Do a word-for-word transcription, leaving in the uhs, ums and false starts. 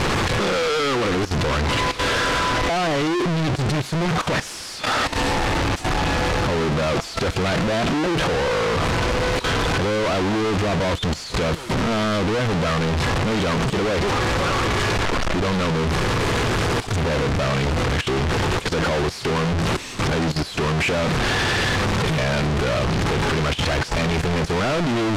Uh, whatever, this is boring. I need to do some more quests. Probably about stuff like that later. Although I will drop off some stuff. Uh, do I have a bounty? No, you don't. Get away. You don't know me. I have a bounty, actually. Because I call it Storm. I use the Storm Shout. And um, it pretty much attacks anything that's around you.